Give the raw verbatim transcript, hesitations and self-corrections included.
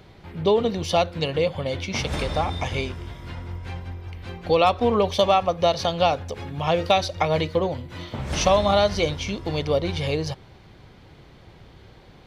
दोन दिवसात निर्णय होण्याची शक्यता आहे। कोल्हापूर लोकसभा मतदारसंघात महाविकास आघाडीकडून शाहू महाराज यांची उमेदवारी जाहीर झाली।